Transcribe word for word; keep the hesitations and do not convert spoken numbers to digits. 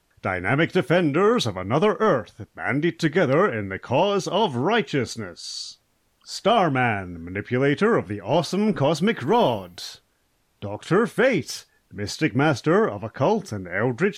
Dynamic defenders of another Earth banded together in the cause of righteousness. Starman, manipulator of the awesome cosmic rod. Doctor Fate, mystic master of occult and eldritch